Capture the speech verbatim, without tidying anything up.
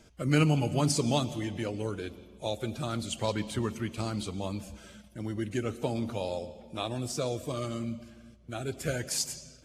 A minimum of once a month we'd be alerted. Oftentimes it's probably two or three times a month, and we would get a phone call, not on a cell phone, not a text,